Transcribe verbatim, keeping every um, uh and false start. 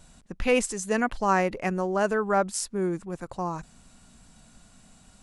The paste is then applied and the leather rubbed smooth with a cloth.